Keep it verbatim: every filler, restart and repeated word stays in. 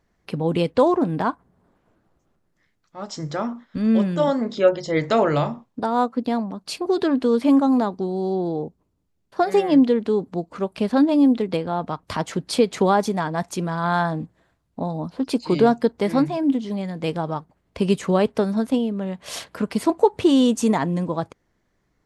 이렇게 머리에 떠오른다? 아, 진짜? 음, 어떤 기억이 제일 떠올라? 나 그냥 막 친구들도 생각나고, 응, 선생님들도 뭐 그렇게 선생님들 내가 막 다 좋지, 좋아하지는 않았지만, 어, 솔직히 그치. 고등학교 때 응, 선생님들 중에는 내가 막 되게 좋아했던 선생님을 그렇게 손꼽히지는 않는 것 같아.